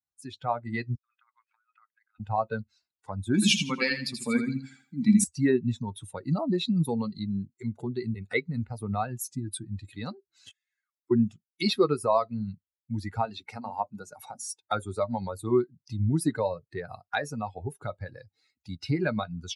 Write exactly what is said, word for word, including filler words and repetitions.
achtzig Tage, jeden Sonntag und Feiertag der Kantate, französischen Modellen zu folgen und den Stil nicht nur zu verinnerlichen, sondern ihn im Grunde in den eigenen Personalstil zu integrieren. Und ich würde sagen, musikalische Kenner haben das erfasst. Also sagen wir mal so, die Musiker der Eisenacher Hofkapelle, die Telemann des